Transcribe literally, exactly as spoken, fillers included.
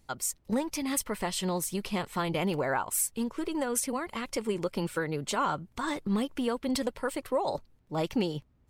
LinkedIn has professionals you can't find anywhere else, including those who aren't actively looking for a new job, but might be open to the perfect role, like me.